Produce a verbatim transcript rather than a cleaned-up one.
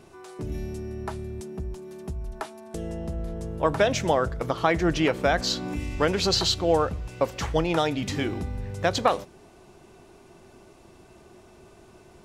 Our benchmark of the Hydro G F X renders us a score of twenty ninety-two. That's about